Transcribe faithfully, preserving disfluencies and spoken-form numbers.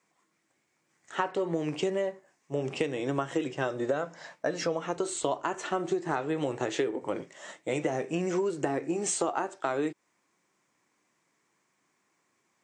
حتی ممکنه ممکنه اینو من خیلی کم دیدم، ولی شما حتی ساعت هم توی تقویم منتشر بکنید. یعنی در این روز در این ساعت قراره